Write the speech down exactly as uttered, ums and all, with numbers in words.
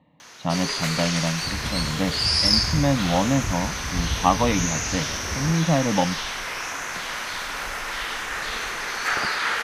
자넷 반다인이라는 캐릭터였는데 앤트맨 원에서 그 과거 얘기할 때 핵미사일을 멈